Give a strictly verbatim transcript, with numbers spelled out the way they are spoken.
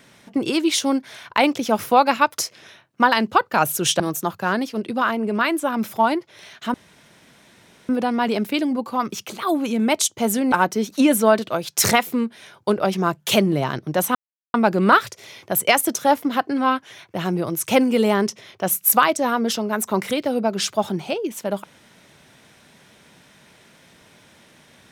Wir hatten ewig schon eigentlich auch vorgehabt, mal einen Podcast zu starten, uns noch gar nicht. Und über einen gemeinsamen Freund haben wir dann mal die Empfehlung bekommen, ich glaube, ihr matcht persönlich, ihr solltet euch treffen und euch mal kennenlernen. Und das haben wir gemacht. Das erste Treffen hatten wir, da haben wir uns kennengelernt. Das zweite haben wir schon ganz konkret darüber gesprochen, hey, es wäre doch